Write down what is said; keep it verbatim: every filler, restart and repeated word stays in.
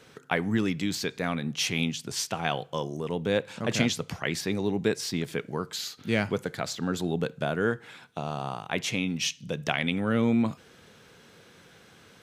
I really do sit down and change the style a little bit. Okay. I change the pricing a little bit, see if it works yeah. with the customers a little bit better. Uh, I changed the dining room.